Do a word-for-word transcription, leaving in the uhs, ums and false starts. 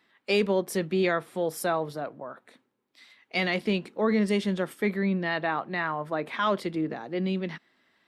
able to be our full selves at work. And I think organizations are figuring that out now of like how to do that and even